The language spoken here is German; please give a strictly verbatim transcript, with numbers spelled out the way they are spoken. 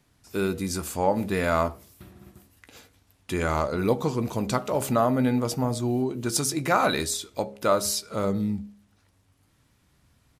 äh, diese Form der, der lockeren Kontaktaufnahme, nennen wir es mal so, dass das egal ist, ob das... Ähm,